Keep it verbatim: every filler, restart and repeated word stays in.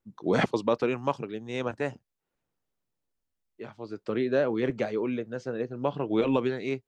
ويحفظ بقى طريق المخرج لان هي متاهه، يحفظ الطريق ده ويرجع يقول للناس انا لقيت المخرج ويلا بينا ايه